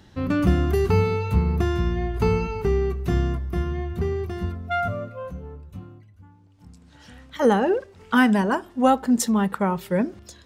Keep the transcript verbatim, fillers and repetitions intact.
Hello, I'm Ella. Welcome to my craft room.